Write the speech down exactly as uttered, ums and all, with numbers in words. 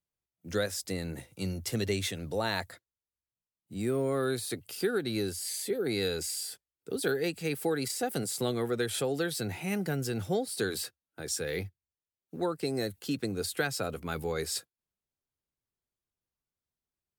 dressed in intimidation black. "Your security is serious. Those are A K forty-sevens slung over their shoulders and handguns in holsters," I say, working at keeping the stress out of my voice.